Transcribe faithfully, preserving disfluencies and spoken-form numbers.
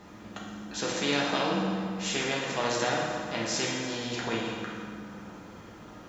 Sophia Hull, Shirin Fozdar, and Sim Yi Hui.